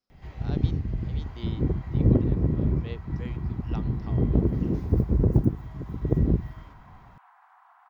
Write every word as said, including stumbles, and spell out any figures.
I mean, I mean they they would have a very very good lung power.